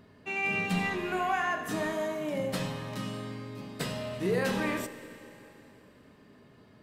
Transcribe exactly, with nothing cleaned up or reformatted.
Every